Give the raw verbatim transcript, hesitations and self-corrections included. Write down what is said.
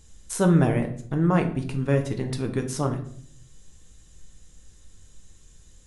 some merit and might be converted into a good sonnet.